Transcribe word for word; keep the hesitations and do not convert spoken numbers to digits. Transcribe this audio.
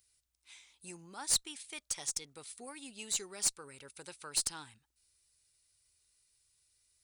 You must be fit tested before you use your respirator for the first time.